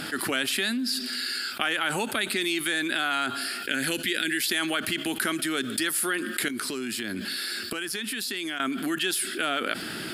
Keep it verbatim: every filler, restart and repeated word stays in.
your questions. I, I hope I can even uh, help you understand why people come to a different conclusion. But it's interesting, um, we're just... Uh,